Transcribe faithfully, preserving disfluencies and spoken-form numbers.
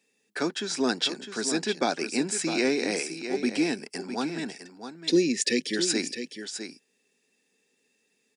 Coach's Luncheon, Coach's presented Luncheon, by the presented N C A A, by the N C A A will begin in will one begin minute. In one minute. Please take your Please seat. Take your seat.